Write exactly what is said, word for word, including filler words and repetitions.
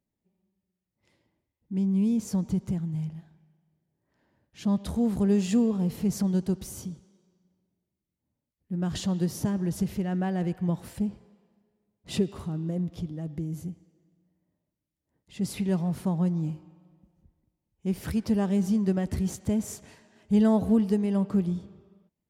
Mes nuits sont éternelles. J'entr'ouvre le jour et fais son autopsie. Le marchand de sable s'est fait la malle avec Morphée. Je crois même qu'il l'a baisé. Je suis leur enfant renié. Effrite la résine de ma tristesse et l'enroule de mélancolie.